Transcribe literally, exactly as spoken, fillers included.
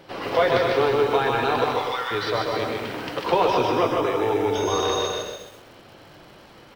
Quite as trying to find an alcohol is Arcadia. A course is roughly along this line.